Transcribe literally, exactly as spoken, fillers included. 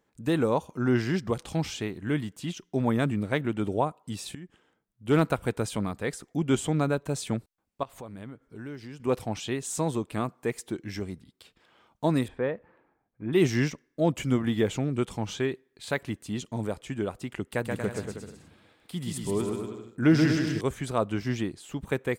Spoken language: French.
Dès lors, le juge doit trancher le litige au moyen d'une règle de droit issue de l'interprétation d'un texte ou de son adaptation. Parfois même, le juge doit trancher sans aucun texte juridique. En effet, les juges ont une obligation de trancher chaque litige en vertu de l'article quatre du Code civil, qui dispose « Le juge refusera de juger sous prétexte